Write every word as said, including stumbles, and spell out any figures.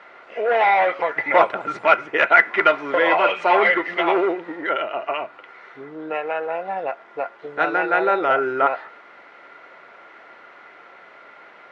Boah, das war knapp. Boah, das war sehr knapp, das wäre über den Zaun geflogen. La la la la la la la la la la la.